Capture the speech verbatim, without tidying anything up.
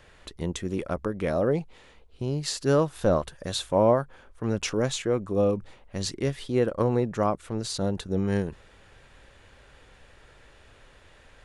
into the upper gallery, he still felt as far from the terrestrial globe as if he had only dropped from the sun to the moon.